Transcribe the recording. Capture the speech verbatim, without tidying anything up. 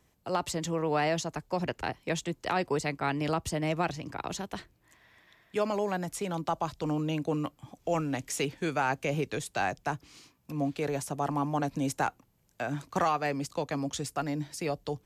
lapsen surua ei osata kohdata. Jos nyt aikuisenkaan, niin lapsen ei varsinkaan osata. Joo, mä luulen, että siinä on tapahtunut niin kuin onneksi hyvää kehitystä, että mun kirjassa varmaan monet niistä äh, kraaveimmista kokemuksista niin sijoittu